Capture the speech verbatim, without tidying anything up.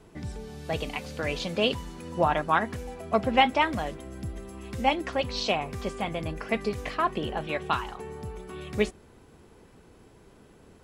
like an expiration date, watermark, or prevent download. Then click Share to send an encrypted copy of your file.